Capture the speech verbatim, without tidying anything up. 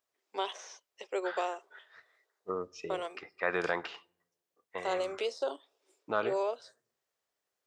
más despreocupada. Mm, sí, bueno, que, quédate tranqui. Dale, eh, empiezo. Dale. ¿Y vos?